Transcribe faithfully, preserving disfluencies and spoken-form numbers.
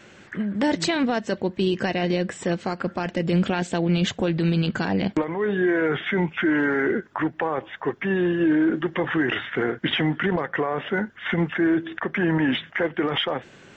Dar ce învață copiii care aleg să facă parte din clasa unei școli duminicale? La noi sunt grupați copiii după vârstă. Deci în prima clasă sunt copiii mici, chiar de la șase